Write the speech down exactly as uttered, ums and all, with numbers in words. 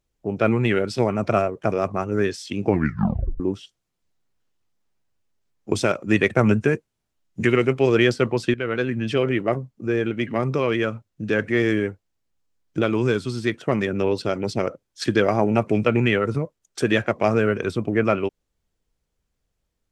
punta al universo van a tra- tardar más de cinco minutos luz. O sea, directamente, yo creo que podría ser posible ver el inicio del Big Bang, del Big Bang todavía, ya que la luz de eso se sigue expandiendo. O sea, no sabes, si te vas a una punta del universo, serías capaz de ver eso porque la luz